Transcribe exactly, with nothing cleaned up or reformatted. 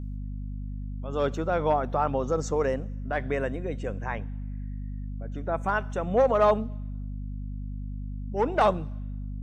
Và rồi chúng ta gọi toàn bộ dân số đến, đặc biệt là những người trưởng thành. Và chúng ta phát cho mỗi một ông bốn đồng